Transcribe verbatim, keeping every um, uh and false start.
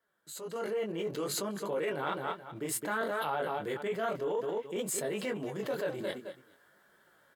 ᱥᱚᱫᱚᱨ ᱨᱮ ᱱᱤᱫᱚᱨᱥᱚᱱ ᱠᱚᱨᱮᱱᱟᱜ ᱵᱤᱥᱛᱟᱨ ᱟᱨ ᱵᱮᱯᱮᱜᱟᱨ ᱫᱚ ᱤᱧ ᱥᱟᱹᱨᱤᱜᱮ ᱢᱩᱦᱤᱛ ᱟᱠᱟᱫᱤᱧᱟ ᱾